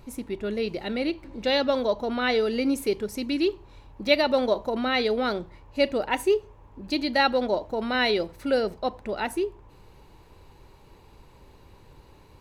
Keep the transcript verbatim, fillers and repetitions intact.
Mississippi to leydi Amérique, joyobongo ko maayo Lenise to Sibiri, jegabongo ko maayo Wang he to Asi, jedidabongo ko maayo Fleuve Op to Asi,